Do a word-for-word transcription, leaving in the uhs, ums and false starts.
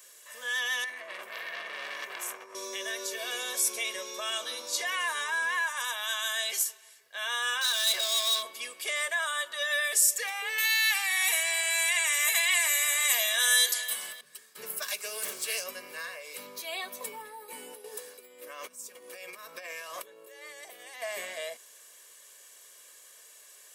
And I just can't apologize. I hope you can understand. If I go to jail tonight, jail tonight, promise you'll pay my bail.